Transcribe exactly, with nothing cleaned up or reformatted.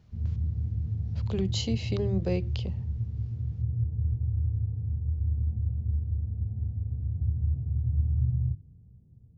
включи фильм бекки